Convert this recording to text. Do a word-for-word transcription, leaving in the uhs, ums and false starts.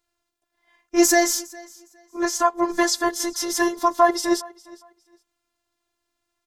He says, let's start from verse six, he's saying for five, he says,